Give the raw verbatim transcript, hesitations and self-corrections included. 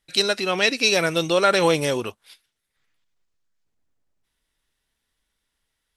aquí en Latinoamérica y ganando en dólares o en euros.